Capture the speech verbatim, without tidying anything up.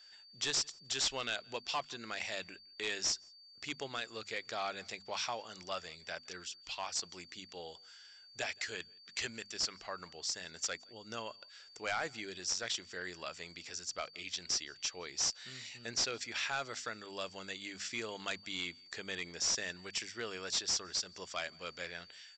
just just want to, what popped into my head is people might look at God and think, well, how unloving that there's possibly people that could commit this unpardonable sin. It's like, well, no, the way I view it is it's actually very loving because it's about agency or choice. Mm-hmm. And so if you have a friend or loved one that you feel might be committing the sin, which is really, let's just sort of simplify it and boil it back down,